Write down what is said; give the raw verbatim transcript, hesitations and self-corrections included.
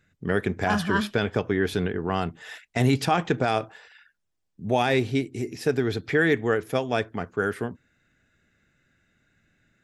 American pastor, uh-huh. spent a couple of years in Iran. And he talked about why he, he said there was a period where it felt like my prayers weren't